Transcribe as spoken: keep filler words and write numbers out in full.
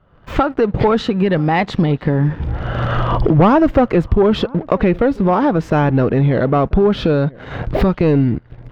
Fuck did Portia get a matchmaker? Why the fuck is Portia? Okay, first of all, I have a side note in here about Portia fucking